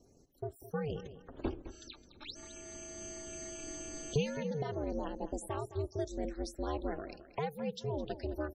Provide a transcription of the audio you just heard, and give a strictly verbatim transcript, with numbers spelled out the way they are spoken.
for free. Here in the Memory Lab at the South Euclid Lyndhurst Library, every tool to convert